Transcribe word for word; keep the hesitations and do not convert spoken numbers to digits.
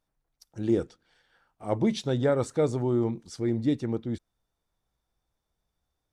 лет. Обычно я рассказываю своим детям эту историю.